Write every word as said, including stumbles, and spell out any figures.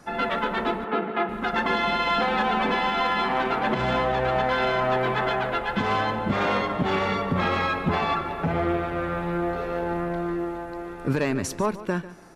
Vreme sporta